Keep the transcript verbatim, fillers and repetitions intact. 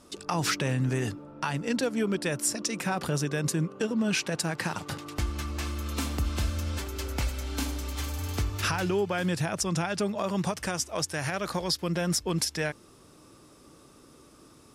aufstellen will. Ein Interview mit der Z D K-Präsidentin Irme Stetter-Karp. Hallo bei Mit Herz und Haltung, eurem Podcast aus der Herde-Korrespondenz und der